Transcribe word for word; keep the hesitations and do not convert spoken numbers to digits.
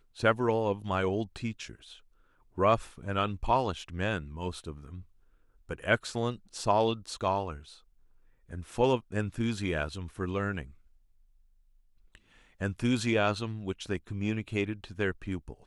Several of my old teachers, rough and unpolished men, most of them, but excellent, solid scholars, and full of enthusiasm for learning. Enthusiasm which they communicated to their pupils.